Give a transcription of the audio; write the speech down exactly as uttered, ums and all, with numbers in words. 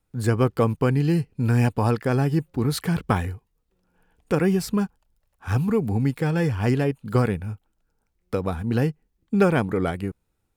जब कम्पनीले नयाँ पहलका लागि पुरस्कार पायो तर यसमा हाम्रो भूमिकालाई हाइलाइट गरेन तब हामीलाई नराम्रो लाग्यो।